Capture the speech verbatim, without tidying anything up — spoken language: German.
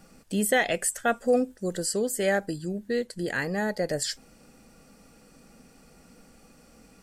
Dieser Extrapunkt wurde so sehr bejubelt wie einer, der das